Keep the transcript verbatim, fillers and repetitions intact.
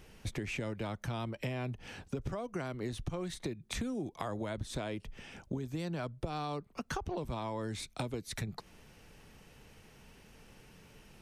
master show dot com, and the program is posted to our website within about a couple of hours of its conclusion.